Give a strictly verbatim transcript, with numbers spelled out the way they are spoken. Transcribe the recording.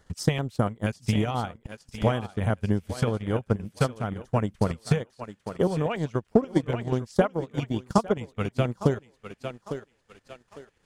Samsung S D I plans to have the new facility open sometime in twenty twenty-six. Illinois has reportedly been wooing several E V companies, but it's unclear.